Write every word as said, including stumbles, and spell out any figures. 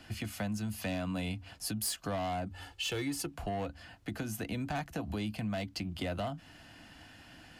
with your friends and family, subscribe, show your support, because the impact that we can make together